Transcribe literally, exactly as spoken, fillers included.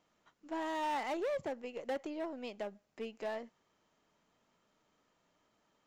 but I guess the bigg~ the teacher who made the biggest